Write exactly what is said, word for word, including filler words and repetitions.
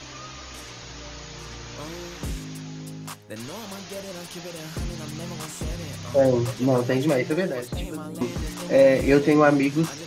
É, não, tem demais, isso é verdade. Tipo assim, é, eu tenho amigos